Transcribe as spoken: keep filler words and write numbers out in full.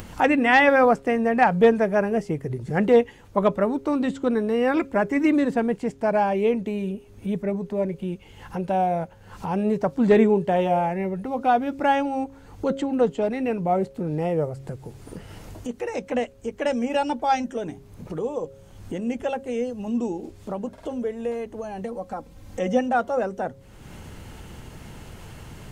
అది న్యాయ వ్యవస్థ ఏంటంటే అభ్యంతరకరంగా స్వీకరించు. అంటే ఒక ప్రభుత్వం తీసుకున్న నిర్ణయాలు ప్రతిదీ మీరు సమీక్షిస్తారా ఏంటి, ఈ ప్రభుత్వానికి అంత అన్ని తప్పులు జరిగి ఉంటాయా అనేటువంటి ఒక అభిప్రాయం వచ్చి ఉండొచ్చు అని నేను భావిస్తున్నాను న్యాయ వ్యవస్థకు. ఇక్కడే ఇక్కడే ఇక్కడే మీరన్న పాయింట్లోనే ఇప్పుడు ఎన్నికలకి ముందు ప్రభుత్వం వెళ్ళేటువంటి అంటే ఒక ఎజెండాతో వెళ్తారు.